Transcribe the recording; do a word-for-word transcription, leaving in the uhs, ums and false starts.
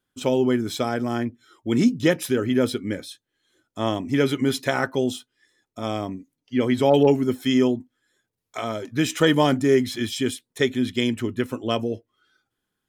all the way to the sideline. When he gets there, he doesn't miss. Um, he doesn't miss tackles. Um, you know, he's all over the field. Uh, this Trayvon Diggs is just taking his game to a different level.